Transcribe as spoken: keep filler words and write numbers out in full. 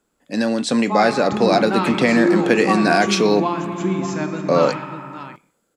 And then when somebody buys it, I pull it out of the container and put it in the actual uh,